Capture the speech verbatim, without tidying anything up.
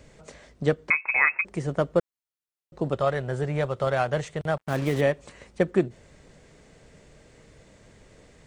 जब की सतह पर को बतौर नजरिया बतौर आदर्श के ना अपना लिया जाए, जबकि